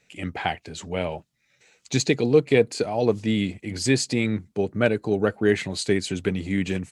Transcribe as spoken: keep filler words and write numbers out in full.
impact as well. Just take a look at all of the existing, both medical, recreational states. There's been a huge influx